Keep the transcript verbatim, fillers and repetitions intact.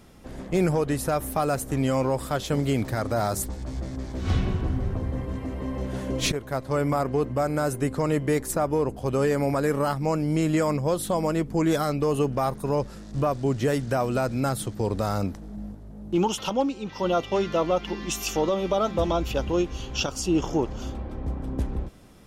این حادثه فلسطینیان را خشمگین کرده است. شرکت‌های مربوط به نزدیکان بیک‌صبر خدای امام علی رحمان میلیون ها سامانی پولی انداز و برق را به بودجه دولت نسپردند. امروز تمام امکانات‌های دولت رو استفاده می‌برند به منفعت‌های شخصی خود.